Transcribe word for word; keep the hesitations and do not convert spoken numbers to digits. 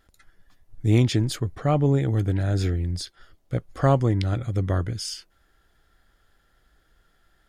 The ancients were probably were the Nazarenes, but probably not of the Barbus.